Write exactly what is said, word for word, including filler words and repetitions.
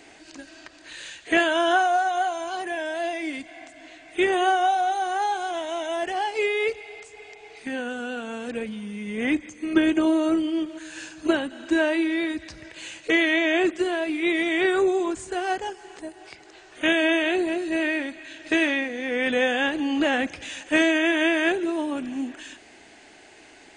يا ريت يا ريت يا ريت منهم ما اديت ايدي وسردك لانك